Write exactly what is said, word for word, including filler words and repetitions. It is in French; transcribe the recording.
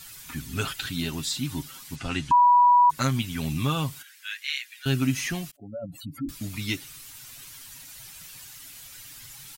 plus meurtrière aussi. Vous, vous parlez de un million de morts et une révolution qu'on a un petit peu oubliée.